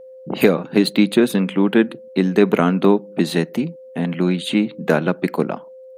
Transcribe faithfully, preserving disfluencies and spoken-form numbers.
Here, his teachers included Ildebrando Pizzetti and Luigi Dalla Piccola.